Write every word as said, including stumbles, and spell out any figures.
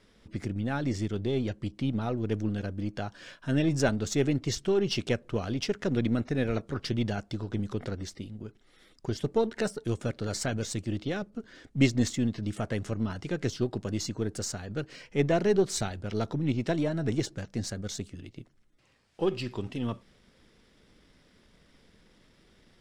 criminali, zero day, A P T, malware e vulnerabilità, analizzando sia eventi storici che attuali, cercando di mantenere l'approccio didattico che mi contraddistingue. Questo podcast è offerto da Cyber Security Hub, business unit di Fata Informatica che si occupa di sicurezza cyber, e da Red Hot Cyber, la community italiana degli esperti in cyber security. Oggi continuo a